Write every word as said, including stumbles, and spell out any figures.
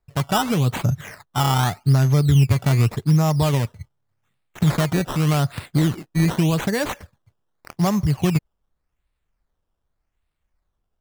показываться, а на вебе не показываться, и наоборот. И, соответственно, если у вас REST, вам приходит